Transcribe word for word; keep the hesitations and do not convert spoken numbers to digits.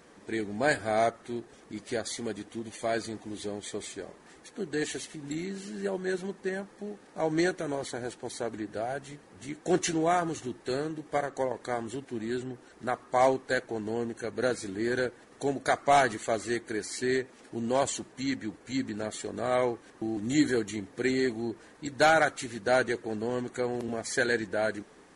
emprego mais rápido e que, acima de tudo, faz inclusão social. Isso nos deixa felizes e, ao mesmo tempo, aumenta a nossa responsabilidade de continuarmos lutando para colocarmos o turismo na pauta econômica brasileira como capaz de fazer crescer o nosso P I B, o P I B nacional, o nível de emprego e dar à atividade econômica uma celeridade.